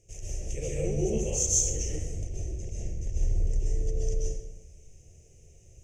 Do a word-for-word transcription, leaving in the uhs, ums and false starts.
Get a move on, Sergeant.